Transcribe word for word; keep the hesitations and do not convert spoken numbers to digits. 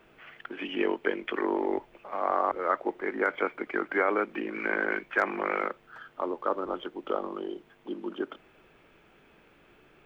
zic eu, pentru a acoperi această cheltuială din ce am alocat la începutul anului din buget.